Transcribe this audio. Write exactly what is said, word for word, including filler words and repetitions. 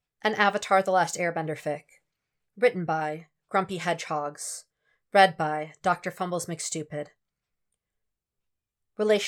An Avatar The Last Airbender fic. Written by Grumpy Hedgehogs. Read by Doctor Fumbles McStupid. Relation